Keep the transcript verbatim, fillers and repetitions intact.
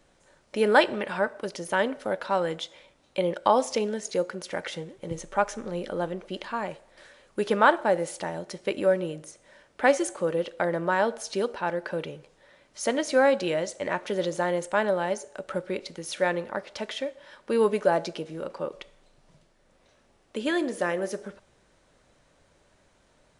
The Enlightenment harp was designed for a college in an all-stainless steel construction and is approximately eleven feet high. We can modify this style to fit your needs. Prices quoted are in a mild steel powder coating. Send us your ideas, and after the design is finalized, appropriate to the surrounding architecture, we will be glad to give you a quote. The Healing design was a proposal